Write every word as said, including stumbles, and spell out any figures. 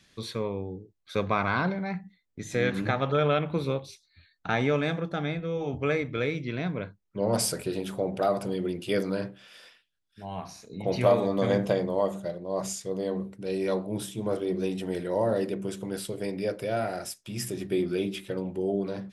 o seu, o seu baralho, né? E você ficava Uhum. duelando com os outros. Aí eu lembro também do Blade Blade, lembra? Nossa, que a gente comprava também brinquedo, né? Nossa, e tinha Comprava no o, tinha o- noventa e nove, cara. Nossa, eu lembro. que Daí alguns tinham umas Beyblade melhor, aí depois começou a vender até as pistas de Beyblade, que era um bowl, né?